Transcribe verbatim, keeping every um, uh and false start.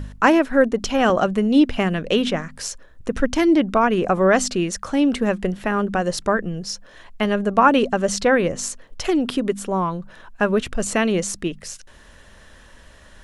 I have heard the tale of the knee-pan of Ajax, the pretended body of Orestes claimed to have been found by the Spartans, and of the body of Asterius, ten cubits long, of which Pausanias speaks.